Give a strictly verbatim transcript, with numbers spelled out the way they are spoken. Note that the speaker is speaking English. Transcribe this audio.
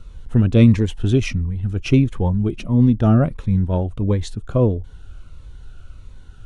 From a dangerous position we have achieved one which only directly involved a waste of coal.